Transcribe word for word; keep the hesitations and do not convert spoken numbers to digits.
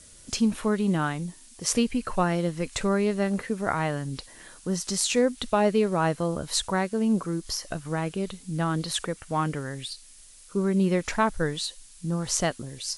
eighteen forty-nine, the sleepy quiet of Victoria, Vancouver Island was disturbed by the arrival of scraggling groups of ragged, nondescript wanderers, who were neither trappers nor settlers.